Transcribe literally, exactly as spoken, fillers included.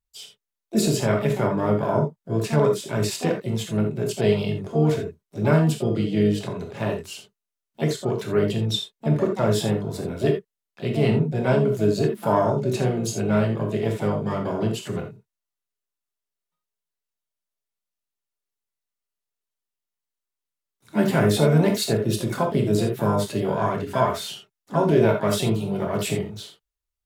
This is how F L Mobile will tell it's a STEP instrument that's being imported. The names will be used on the pads. Export to regions and put those samples in a zip. Again, the name of the zip file determines the name of the F L Mobile instrument. Okay, so the next step is to copy the zip files to your iDevice. I'll do that by syncing with iTunes.